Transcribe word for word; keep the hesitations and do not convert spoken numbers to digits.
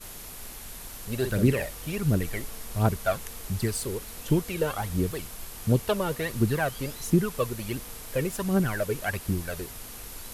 இது தவிர கீர்மலைகள், பார்டா, ஜெசோர், சோட்டிலா ஆகியவை மொத்தமாக குஜராத்தின் சிறு பகுதியில் கணிசமான அளவை அடக்கியுள்ளது.